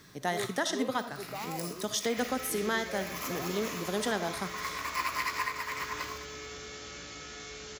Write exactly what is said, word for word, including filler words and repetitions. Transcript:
הייתה היחידה שדיברה ככה. היא תוך שתי דקות סיימה את הדברים שלה והלכה.